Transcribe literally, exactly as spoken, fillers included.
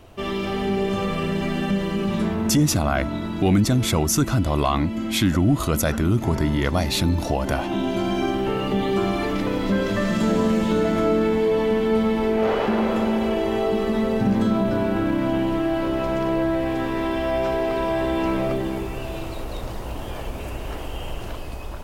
接下来，我们将首次看到狼是如何在德国的野外生活的。